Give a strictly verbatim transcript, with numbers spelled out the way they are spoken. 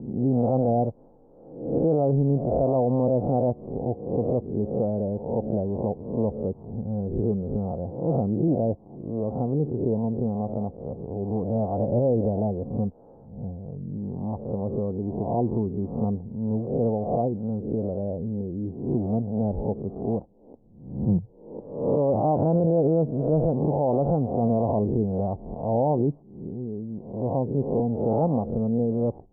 Eller, eller hinner inte ställa om och räkna rätt och så plötsligt så är det ett toppläge på loppet sekunder senare. Och sen blir det, jag kan väl inte se någonting annat än att och det är vad det är i det läget. Men eh, att det var körd i vilket fall troligtvis, men nog ska det vara offside när en spelare är inne i zonen när loppet går. Mm. Så, ja, men det, det, den lokala känslan i alla fall kring det att ja visst, det fanns mycket att önska den matchen, men det